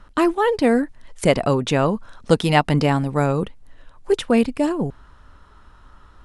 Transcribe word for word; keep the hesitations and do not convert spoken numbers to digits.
"I wonder," said Ojo, looking up and down the road, "which way to go."